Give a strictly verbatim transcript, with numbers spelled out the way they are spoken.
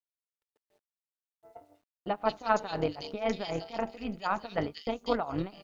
La facciata della chiesa è caratterizzata dalle sei colonne